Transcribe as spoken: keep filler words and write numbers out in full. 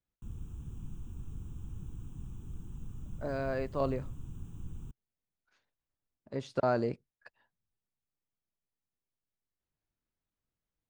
آه ايطاليا. قشطة عليك.